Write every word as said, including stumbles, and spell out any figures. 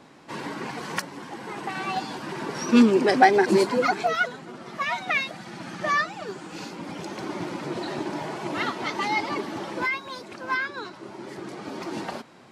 Ừ, bye bye mạng về trước.